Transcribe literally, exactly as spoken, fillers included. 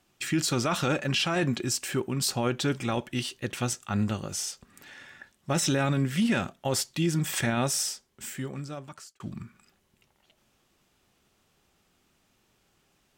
Viel zur Sache. Entscheidend ist für uns heute, glaube ich, etwas anderes. Was lernen wir aus diesem Vers für unser Wachstum?